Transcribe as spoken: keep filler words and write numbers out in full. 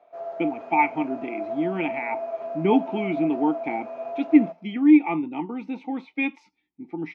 It's been like five hundred days, year and a half. No clues in the work tab. Just in theory, on the numbers, this horse fits. And from a